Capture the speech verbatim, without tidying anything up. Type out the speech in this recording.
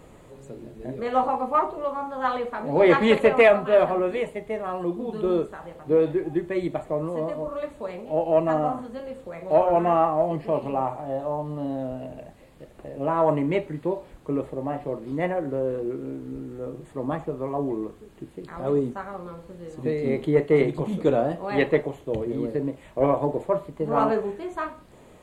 Mais le Roquefort, tout le monde dans les familles. Oui, et puis c'était un peu relevé, c'était dans le goût de, de, de, du pays. Parce qu'on c'était pour les foins. On, on, a, on faisait les foins. On, on a une chose là. On, là, on aimait plutôt que le fromage ordinaire, le, le fromage de la houle. Tu sais. Ah, ah oui, ça, on en faisait. Qui était costaud. Là, hein. Ouais. Il était costaud. Ouais. Alors, le Roquefort, c'était. Vous l'avez goûté ça?